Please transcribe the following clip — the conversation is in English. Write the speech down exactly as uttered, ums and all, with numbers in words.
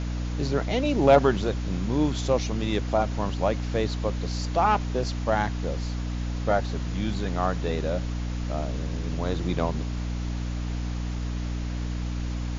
Is there any leverage that can move social media platforms like Facebook to stop this practice, this practice of using our data uh, in ways we don't